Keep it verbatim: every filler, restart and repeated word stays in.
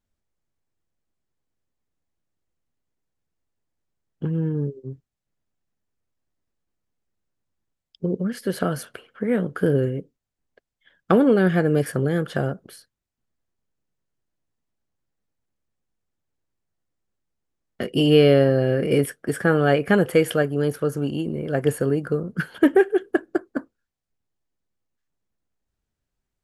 Mm. Ooh, oyster sauce would be real good. I want to learn how to make some lamb chops. Uh, Yeah, it's it's kind of like it kind of tastes like you ain't supposed to be eating it, like it's illegal.